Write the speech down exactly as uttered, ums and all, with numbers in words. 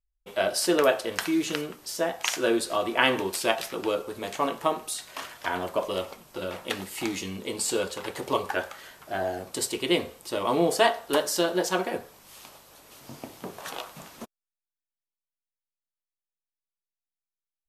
Uh, Silhouette infusion sets. Those are the angled sets that work with Medtronic pumps, and I've got the, the infusion inserter, the Kaplunker, uh, to stick it in. So I'm all set. Let's, uh, let's have a go.